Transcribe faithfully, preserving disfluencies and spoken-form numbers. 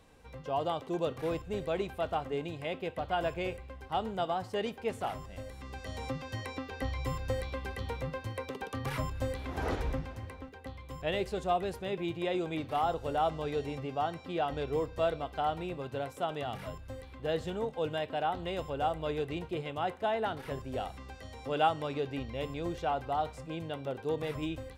चौदह अक्टूबर को इतनी बड़ी फतह देनी है कि पता लगे हम नवाज शरीफ के साथ हैं। एन एक सौ चौबीस में पीटीआई उम्मीदवार गुलाम मोहिउद्दीन दीवान की आमिर रोड पर मकामी मदरसा में आमद। दर्जनों उलमा कराम ने गुलाम मोहिउद्दीन की हिमायत का ऐलान कर दिया। गुलाम मोहिउद्दीन ने न्यू शादबाग स्कीम नंबर दो में भी